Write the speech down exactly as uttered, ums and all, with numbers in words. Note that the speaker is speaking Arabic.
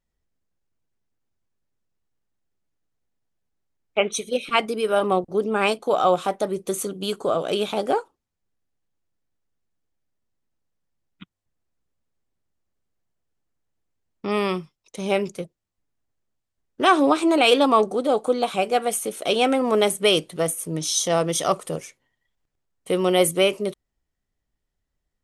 كانش في حد بيبقى موجود معاكو او حتى بيتصل بيكو او اي حاجة؟ امم فهمت. لا هو احنا العيلة موجودة وكل حاجة، بس في ايام المناسبات بس، مش مش اكتر. في المناسبات